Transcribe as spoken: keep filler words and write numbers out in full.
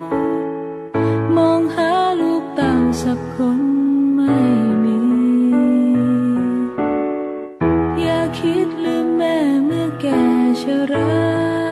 มองหาลูกเต่าสักคนไม่มีอย่าคิดลืมแม่เมื่อแก่ชรา